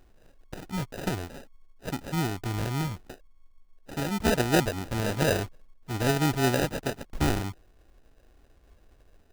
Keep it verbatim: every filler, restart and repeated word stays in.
Then put a ribbon in her hair and goes into the